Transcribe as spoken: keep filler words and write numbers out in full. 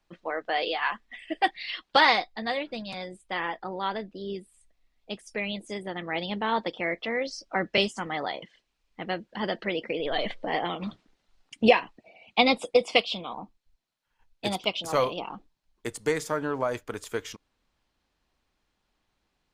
before, but yeah. But another thing is that a lot of these experiences that I'm writing about, the characters, are based on my life. I've a, had a pretty crazy life, but um, yeah. And it's it's fictional. In it's, a fictional so way, yeah. It's based on your life, but it's fictional.